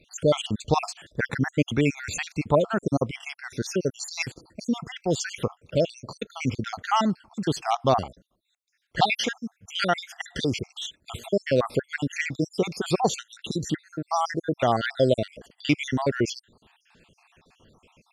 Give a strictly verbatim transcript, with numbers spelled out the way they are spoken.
Discussions Plus. They're committed to being your safety partner to help you keep your facility safe and your people safer. Call click lanes dot com or just stop by. Passion, drive, and patience. A formula for winning championships is also what keeps your ride or die alive. Keep your motors